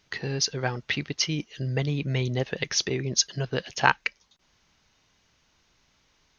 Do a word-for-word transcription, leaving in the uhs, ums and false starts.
occurs around puberty and many may never experience another attack.